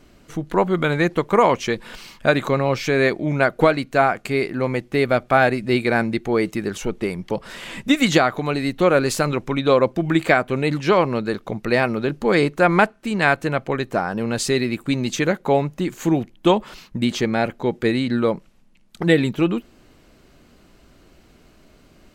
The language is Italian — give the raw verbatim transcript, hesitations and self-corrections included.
Fu proprio Benedetto Croce a riconoscere una qualità che lo metteva a pari dei grandi poeti del suo tempo. Di Di Giacomo l'editore Alessandro Polidoro ha pubblicato nel giorno del compleanno del poeta Mattinate napoletane, una serie di quindici racconti frutto, dice Marco Perillo nell'introduzione,